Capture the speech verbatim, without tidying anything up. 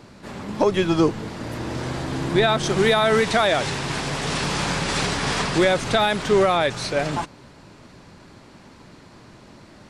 How do you do? We are, we are retired. We have time to ride. And